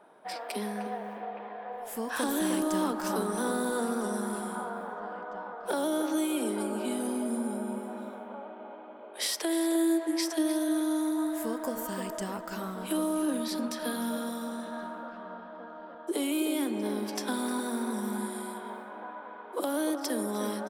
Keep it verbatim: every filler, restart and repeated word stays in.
Vocal dot com. Of leaving you, we're standing still. Vocalfied dot com. Yours until the end of time. What do I